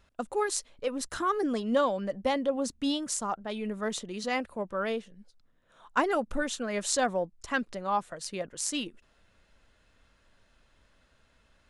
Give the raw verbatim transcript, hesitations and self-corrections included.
Of course, it was commonly known that Benda was being sought by universities and corporations. I know personally of several tempting offers he had received.